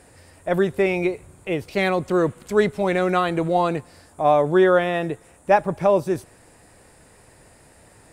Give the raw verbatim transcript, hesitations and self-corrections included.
Everything is channeled through a three point oh nine to one uh, rear end. That propels this